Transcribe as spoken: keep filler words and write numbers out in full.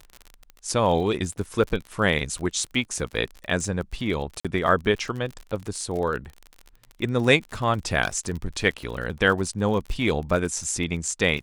So is the flippant phrase which speaks of it as an appeal to the arbitrament of the sword. In the late contest in particular, there was no appeal by the seceding states